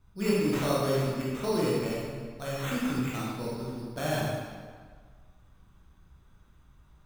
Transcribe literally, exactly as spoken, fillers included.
We have been celebrating Victoria Day by a preaching council. This is bad.